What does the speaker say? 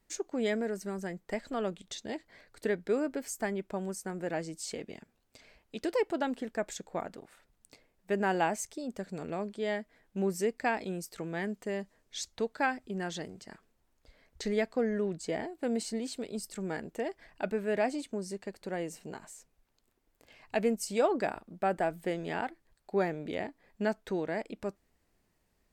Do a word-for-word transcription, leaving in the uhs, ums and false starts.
Szukujemy rozwiązań technologicznych, które byłyby w stanie pomóc nam wyrazić siebie. I tutaj podam kilka przykładów. Wynalazki i technologie, muzyka i instrumenty, sztuka i narzędzia. Czyli jako ludzie wymyśliliśmy instrumenty, aby wyrazić muzykę, która jest w nas. A więc joga bada wymiar, głębię, naturę i pot-